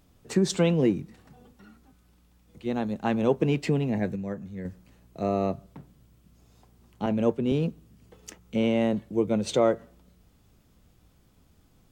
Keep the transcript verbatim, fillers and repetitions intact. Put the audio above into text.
Two-string lead. Again, I'm in, I'm in open E tuning. I have the Martin here. Uh, I'm in open E, and we're going to start